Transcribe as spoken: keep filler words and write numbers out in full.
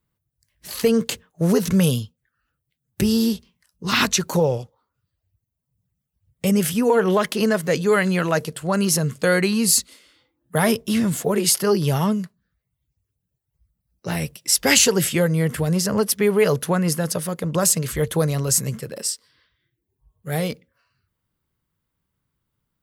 Think with me. Be logical. And if you are lucky enough that you're in your like twenties and thirties, right? Even forty is still young. Like, especially if you're in your twenties, and let's be real, twenties, that's a fucking blessing if you're twenty and listening to this, right?